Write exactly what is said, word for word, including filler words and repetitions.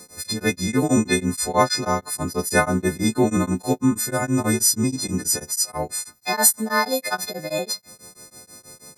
Die Regierung den Vorschlag von sozialen Bewegungen und Gruppen für ein neues Mediengesetz auf. Erstmalig auf der Welt